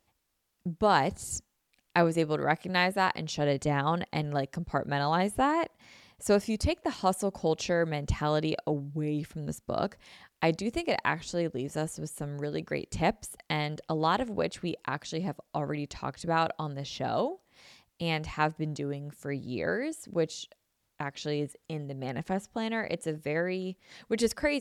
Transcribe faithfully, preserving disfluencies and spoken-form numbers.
But I was able to recognize that and shut it down and like compartmentalize that. So if you take the hustle culture mentality away from this book, I do think it actually leaves us with some really great tips, and a lot of which we actually have already talked about on the show and have been doing for years, which actually is in the Manifest Planner. It's a very, which is crazy